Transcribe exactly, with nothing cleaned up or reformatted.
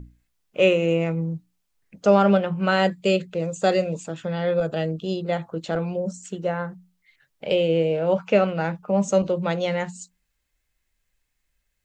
eh, tomarme unos mates, pensar en desayunar algo tranquila, escuchar música. Eh, ¿vos qué onda? ¿Cómo son tus mañanas?